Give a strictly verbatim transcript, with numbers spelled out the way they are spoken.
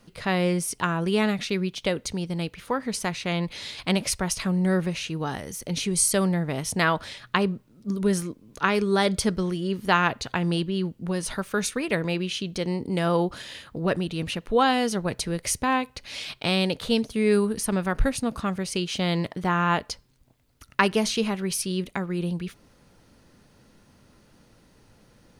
because uh, Leanne actually reached out to me the night before her session and expressed how nervous she was. And she was so nervous. Now, I was I led to believe that I maybe was her first reader. Maybe she didn't know what mediumship was or what to expect. And it came through some of our personal conversation that I guess she had received a reading before.